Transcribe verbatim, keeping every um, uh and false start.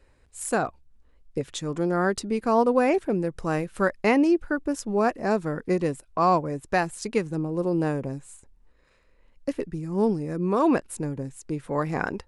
So, if children are to be called away from their play for any purpose whatever, it is always best to give them a little notice, if it be only a moment's notice beforehand.